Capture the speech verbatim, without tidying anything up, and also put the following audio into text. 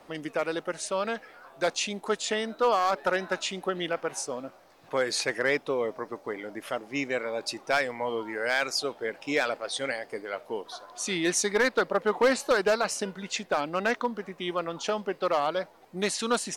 invitare le persone da cinquecento a trentacinquemila persone. Poi il segreto è proprio quello di far vivere la città in un modo diverso per chi ha la passione anche della corsa. Sì, il segreto è proprio questo ed è la semplicità, non è competitivo, non c'è un pettorale, nessuno si